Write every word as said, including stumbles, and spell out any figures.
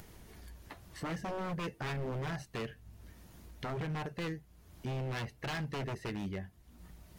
Fue salude al monaster Torre Martel y maestrante de Sevilla.